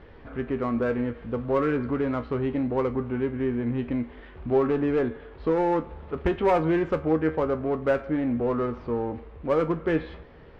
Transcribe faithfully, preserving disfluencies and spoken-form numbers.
cricket on that, and if the bowler is good enough, so he can bowl a good delivery, then he can bowl really well. So the pitch was very supportive for the both batsmen and bowlers, so was a good pitch.